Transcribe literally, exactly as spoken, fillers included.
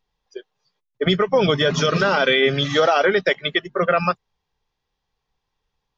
e mi propongo di aggiornare e migliorare le tecniche di programmazione.